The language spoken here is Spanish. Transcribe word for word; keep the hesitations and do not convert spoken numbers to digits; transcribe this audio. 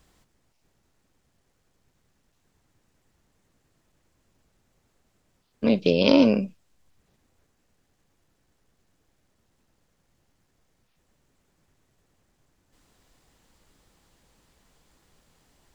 Muy bien.